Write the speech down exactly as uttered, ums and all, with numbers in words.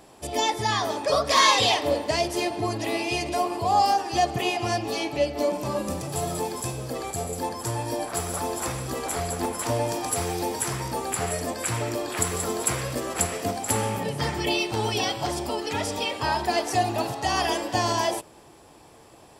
Сказала кукарек, дайте пудры и духов для приманки петухов. Запрягу я кошку в дрожки, а котенком в тарантас.